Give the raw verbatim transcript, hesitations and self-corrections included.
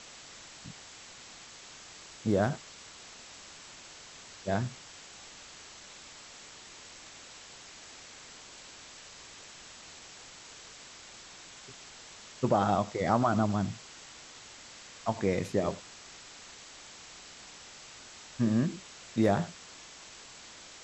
Ya. Ya. Lupa. Oke, aman, aman. Oke, siap. Hmm. Ya.